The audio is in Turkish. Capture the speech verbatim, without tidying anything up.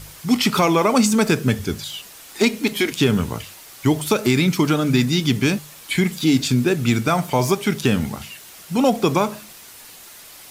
Bu çıkarlara mı hizmet etmektedir? Tek bir Türkiye mi var? Yoksa Erinç Hoca'nın dediği gibi Türkiye içinde birden fazla Türkiye mi var? Bu noktada